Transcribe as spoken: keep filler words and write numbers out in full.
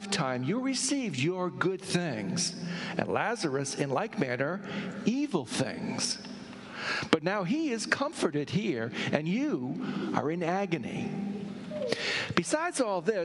time you received your good things, and Lazarus in like manner evil things. But now he is comforted here, and you are in agony. Besides all this,